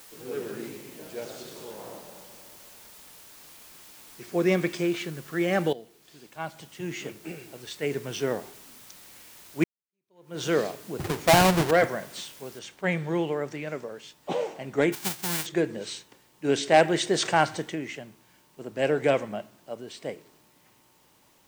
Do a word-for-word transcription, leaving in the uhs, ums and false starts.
liberty, and justice for all. Before the invocation, the preamble to the Constitution of the state of Missouri. We, the people of Missouri, with profound reverence for the supreme ruler of the universe and grateful for his goodness, do establish this Constitution for the better government of the state.